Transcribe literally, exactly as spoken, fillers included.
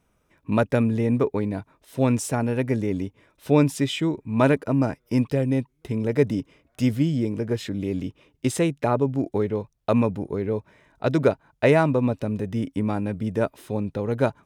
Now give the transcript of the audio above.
ꯃꯇꯝ ꯂꯦꯟꯕ ꯑꯣꯏꯅ ꯐꯣꯟ ꯁꯥꯟꯅꯔꯒ ꯂꯦꯜꯂꯤ꯫ ꯐꯣꯟꯁꯤꯁꯨ ꯃꯔꯛ ꯑꯃ ꯏꯟꯇꯔꯅꯦꯠ ꯊꯤꯡꯂꯒꯗꯤ ꯇꯤ ꯚꯤ ꯌꯦꯡꯂꯒꯁꯨ ꯂꯦꯜꯂꯤ꯫ ꯏꯁꯩ ꯇꯥꯕꯕꯨ ꯑꯣꯏꯔꯣ ꯑꯃꯕꯨ ꯑꯣꯏꯔꯣ꯫ ꯑꯗꯨꯒ ꯑꯌꯥꯝꯕ ꯃꯇꯝꯗꯗꯤ ꯏꯃꯥꯟꯅꯕꯤꯗ ꯐꯣꯟ ꯇꯧꯔꯒ